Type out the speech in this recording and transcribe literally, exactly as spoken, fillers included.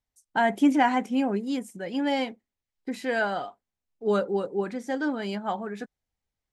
啊，听起来还挺有意思的，因为就是我我我这些论文也好，或者是